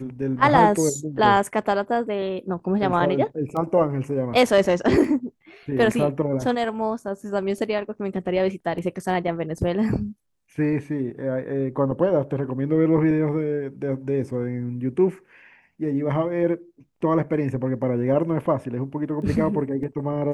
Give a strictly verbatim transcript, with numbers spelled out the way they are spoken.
del A más alto del las, mundo. las cataratas de... No, ¿cómo se El, llamaban sa- ellas? el Salto Ángel se llama. Eso, eso, eso. Sí, Pero el sí, Salto Ángel. son hermosas. Eso también sería algo que me encantaría visitar y sé que están allá en Venezuela. Sí, sí, eh, eh, cuando puedas, te recomiendo ver los videos de, de, de eso en YouTube y allí vas a ver toda la experiencia, porque para llegar no es fácil, es un poquito complicado porque hay que tomar